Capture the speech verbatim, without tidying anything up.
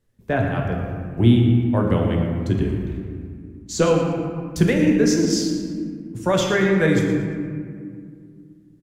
that happen, we are going to do. So, to me, this is frustrating that he's